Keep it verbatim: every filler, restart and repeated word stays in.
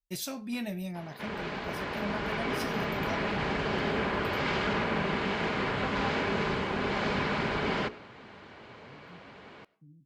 Eso viene bien a la gente. Lo que pasa es que una pena se